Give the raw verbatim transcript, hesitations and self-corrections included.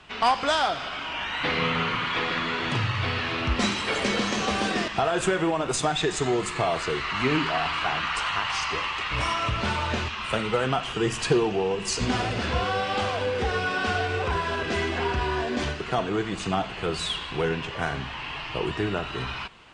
En bleu. Hello to everyone at the Smash Hits Awards party. You are fantastic. Thank you very much for these two awards. We can't be with you tonight because we're in Japan, but we do love you.